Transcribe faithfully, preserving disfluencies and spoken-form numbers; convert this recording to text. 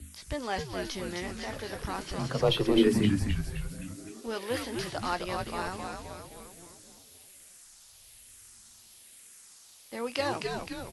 It's been less than two minutes after the process. We'll listen to the audio file. There we go.